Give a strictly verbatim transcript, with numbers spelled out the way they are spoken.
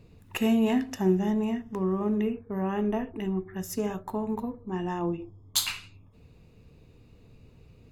Kenya, Tanzania, Burundi, Rwanda, Demokrasia ya Kongo, Malawi.